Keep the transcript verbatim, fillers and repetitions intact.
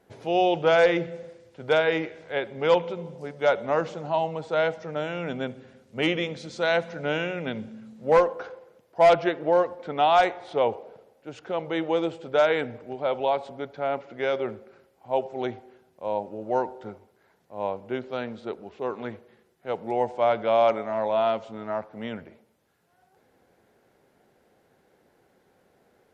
Full day today at Milton. We've got nursing home this afternoon, and then meetings this afternoon, and work, project work tonight. So just come be with us today, and we'll have lots of good times together, and hopefully uh, we'll work to uh, do things that will certainly help glorify God in our lives and in our community.